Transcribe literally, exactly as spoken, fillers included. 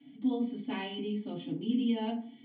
society, social media,